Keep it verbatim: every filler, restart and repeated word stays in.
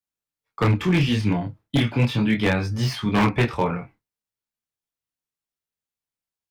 Comme tous les gisements, il contient du gaz dissous dans le pétrole.